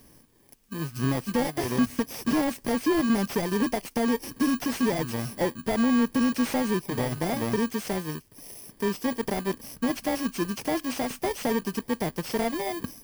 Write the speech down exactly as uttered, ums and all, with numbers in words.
Я спросила вначале, вы так стали перечислять. Да. По-моему, третий созыв у вас, да? да? Третий созыв. То есть опыт работы. Ну вот скажите, ведь каждый состав Совета депутатов все равно